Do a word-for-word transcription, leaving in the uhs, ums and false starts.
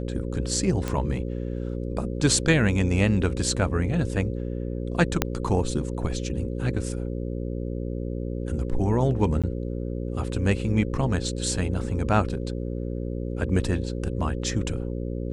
to conceal from me, but despairing in the end of discovering anything, I took the course of questioning Agatha. And the poor old woman, after making me promise to say nothing about it, admitted that my tutor